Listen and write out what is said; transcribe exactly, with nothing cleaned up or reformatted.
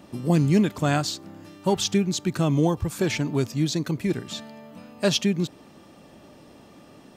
The one-unit class helps students become more proficient with using computers. As students